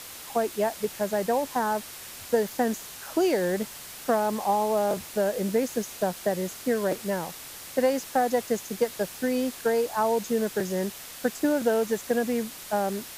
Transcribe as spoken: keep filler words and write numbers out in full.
quite yet because I don't have the fence cleared from all of the invasive stuff that is here right now. Today's project is to get the three gray owl junipers in. For two of those, it's going to be um,